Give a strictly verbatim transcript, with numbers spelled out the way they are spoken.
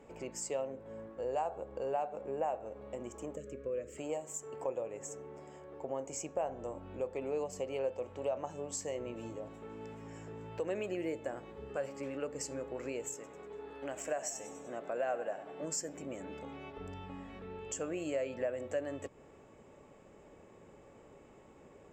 Inscripción Love, Love, Love en distintas tipografías y colores, como anticipando lo que luego sería la tortura más dulce de mi vida. Tomé mi libreta para escribir lo que se me ocurriese, una frase, una palabra, un sentimiento. Llovía y la ventana entre